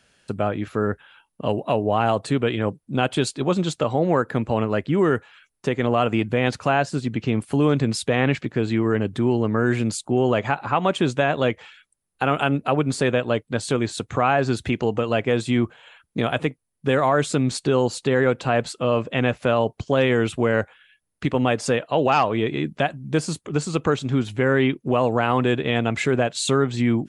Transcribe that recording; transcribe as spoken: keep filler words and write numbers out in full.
about you for a, a while too, but, you know, not just, it wasn't just the homework component. Like you were taking a lot of the advanced classes, you became fluent in Spanish because you were in a dual immersion school. Like how, how much is that? Like, I don't, I'm, I wouldn't say that like necessarily surprises people, but like, as you, you know, I think there are some still stereotypes of N F L players where people might say, oh, wow, that this is, this is a person who's very well-rounded. And I'm sure that serves you